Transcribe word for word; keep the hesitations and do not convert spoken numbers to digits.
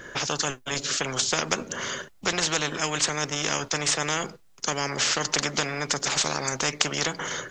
خططها ليك في المستقبل. بالنسبة للأول سنة دي أو تاني سنة، طبعا مش شرط جدا إن أنت تحصل على نتائج كبيرة،